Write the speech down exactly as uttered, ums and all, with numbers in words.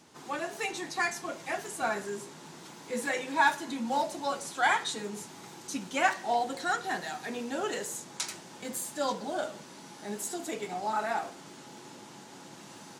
One of the things your textbook emphasizes is that you have to do multiple extractions to get all the compound out. I mean, notice it's still blue, and it's still taking a lot out.